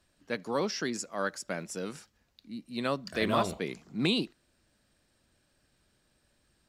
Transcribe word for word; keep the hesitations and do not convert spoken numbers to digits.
that groceries are expensive. Y you know, they know. must be. Meat.